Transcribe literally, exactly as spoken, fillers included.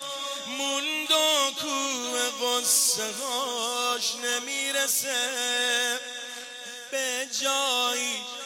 موندو کوه قصه هاش نمیرسه به جایی